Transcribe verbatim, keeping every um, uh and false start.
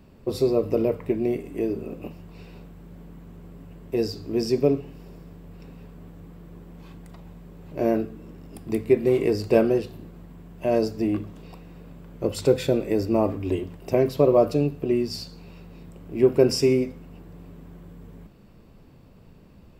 process of the left kidney is, is visible, and the kidney is damaged as the obstruction is not relieved. Thanks for watching. Please, you can see